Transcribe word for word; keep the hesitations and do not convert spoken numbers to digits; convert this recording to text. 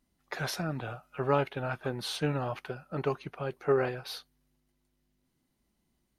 Cassander arrived in Athens soon after and occupied Piraeus.